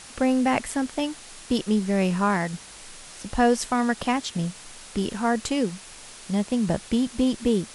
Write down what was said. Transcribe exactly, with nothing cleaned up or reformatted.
bring back something? Beat me very hard. Suppose farmer catch me, beat hard too. Nothing but beat, beat, beat.